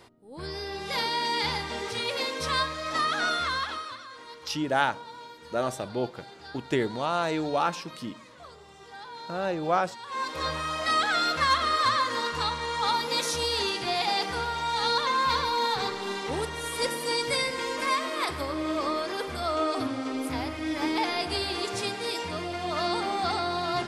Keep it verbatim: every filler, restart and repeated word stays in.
Tirar da nossa boca o termo, ah, eu acho que, ah, eu acho.